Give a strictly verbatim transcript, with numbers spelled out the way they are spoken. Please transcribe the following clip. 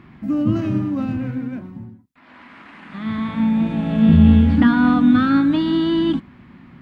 the lure. I saw Mommy